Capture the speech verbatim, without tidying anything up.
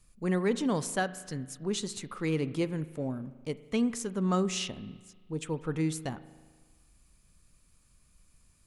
When original substance wishes to create a given form, it thinks of the motions which will produce them.